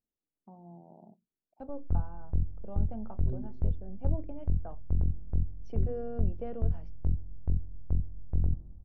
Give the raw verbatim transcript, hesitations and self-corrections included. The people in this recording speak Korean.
어, 해볼까. 그런 생각도 음, 사실은 해보긴 했어. 지금 이대로 다시